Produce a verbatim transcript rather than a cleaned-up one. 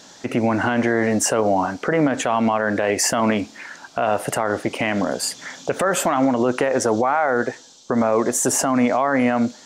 fifty-one hundred, and so on. Pretty much all modern day Sony uh, photography cameras. The first one I want to look at is a wired remote. It's the Sony R M